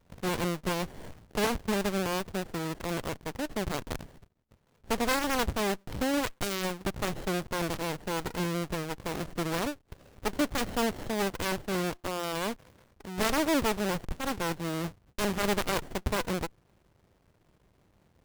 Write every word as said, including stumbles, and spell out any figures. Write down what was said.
to embrace both Native American foods and African culture. So today we're going to play two of the questions Brenda answered in the recording studio. The two questions she is answering are, what is Indigenous pedagogy and how did it support Indigenous